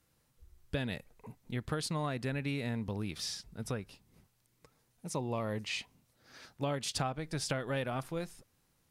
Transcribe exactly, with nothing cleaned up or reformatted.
Bennett, your personal identity and beliefs. That's like, that's a large, large topic to start right off with.